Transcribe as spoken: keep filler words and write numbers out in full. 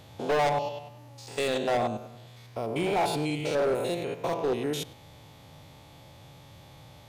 Well, and um, uh, we got to meet each other, I think, a couple of years